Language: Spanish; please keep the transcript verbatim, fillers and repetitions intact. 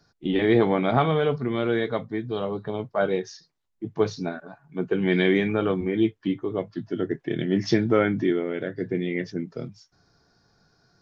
Y yo dije, bueno, déjame ver los primeros diez capítulos, a ver qué me parece. Y pues nada, me terminé viendo los mil y pico capítulos que tiene, mil ciento veintidós era que tenía en ese entonces.